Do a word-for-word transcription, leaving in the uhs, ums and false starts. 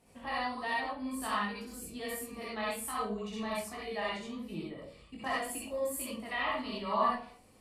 para mudar alguns hábitos e assim ter mais saúde e mais qualidade em vida. E para se concentrar melhor,